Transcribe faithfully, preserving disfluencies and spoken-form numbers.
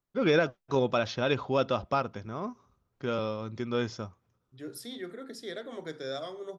Creo que era como para llevar el juego a todas partes, ¿no? Creo, entiendo eso. Yo, sí, yo creo que sí, era como que te daban unos